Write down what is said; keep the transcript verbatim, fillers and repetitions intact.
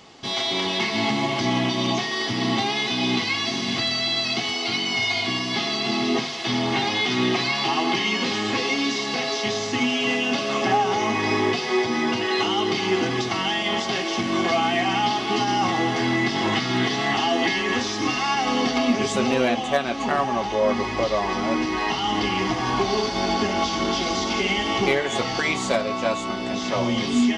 Just a new antenna terminal board we put on it. Here's the preset adjustment controls.